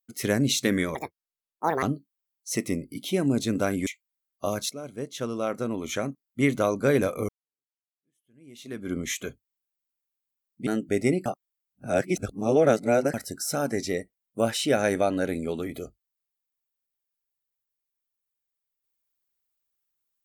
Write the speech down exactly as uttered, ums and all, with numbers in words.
tren işlemiyordu. Orman, setin iki yamacından yürüyüş, ağaçlar ve çalılardan oluşan bir dalgayla örtülü üstünü yeşile bürümüştü. Bir an bedeni Malora'da artık sadece vahşi hayvanların yoluydu.